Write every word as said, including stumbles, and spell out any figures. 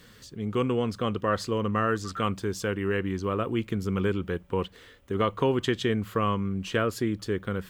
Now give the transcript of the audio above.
I mean, Gundogan's gone to Barcelona, Mars has gone to Saudi Arabia as well. That weakens them a little bit, but they've got Kovacic in from Chelsea to kind of